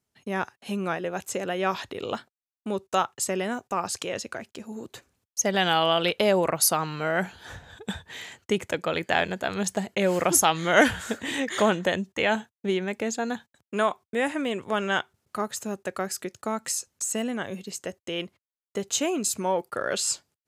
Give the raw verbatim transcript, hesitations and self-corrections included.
ja hengailivat siellä jahdilla. Mutta Selena taas kielsi kaikki huhut. Selenalla oli Eurosummer. TikTok oli täynnä tämmöistä Eurosummer-kontenttia viime kesänä. No myöhemmin vuonna kaksituhattakaksikymmentäkaksi Selena yhdistettiin The Chainsmokers